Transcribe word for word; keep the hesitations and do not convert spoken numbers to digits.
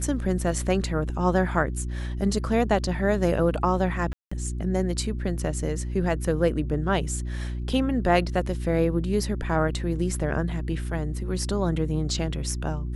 and princess thanked her with all their hearts, and declared that to her they owed all their happiness. And then the two princesses, who had so lately been mice, came and begged that the fairy would use her power to release their unhappy friends who were still under the enchanter's spell.